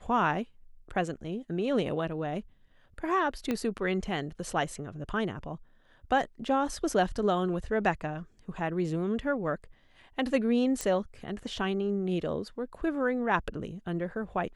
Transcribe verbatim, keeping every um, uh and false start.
why, presently, Amelia went away, perhaps to superintend the slicing of the pineapple, but Jos was left alone with Rebecca, who had resumed her work, and the green silk and the shining needles were quivering rapidly under her white